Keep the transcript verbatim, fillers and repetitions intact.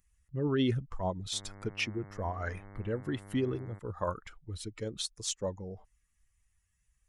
Marie had promised that she would try, but every feeling of her heart was against the struggle.